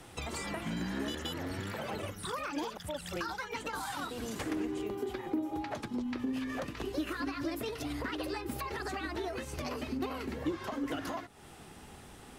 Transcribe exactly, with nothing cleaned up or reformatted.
For free. Open the door! YouTube channel. You call that limping? I can limp circles around you! You talk the talk!